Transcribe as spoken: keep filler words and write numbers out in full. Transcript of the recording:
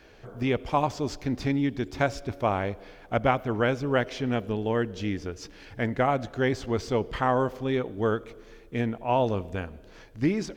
The apostles continued to testify about the resurrection of the Lord Jesus, and God's grace was so powerfully at work in all of them. These